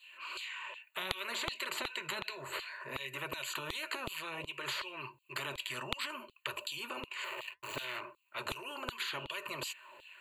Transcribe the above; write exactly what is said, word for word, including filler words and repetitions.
В начале тридцатых годов девятнадцатого века в небольшом городке Ружин под Киевом за огромным шаббатным